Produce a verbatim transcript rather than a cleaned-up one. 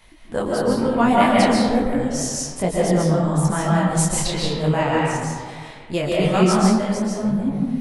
"Those wouldn't quite answer orders," said his mamma, smiling especially at the lads. "Yet we must make them."